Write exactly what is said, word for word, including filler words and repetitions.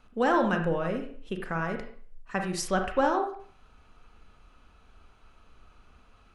"Well, my boy," he cried, "have you slept well?"